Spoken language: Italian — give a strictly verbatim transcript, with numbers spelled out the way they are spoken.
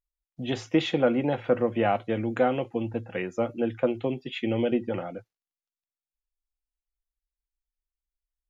Gestisce la linea ferroviaria Lugano-Ponte Tresa nel Canton Ticino meridionale.